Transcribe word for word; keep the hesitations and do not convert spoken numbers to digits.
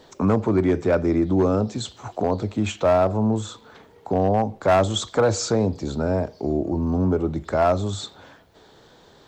Não poderia ter aderido antes por conta que estávamos com casos crescentes, né? O, o número de casos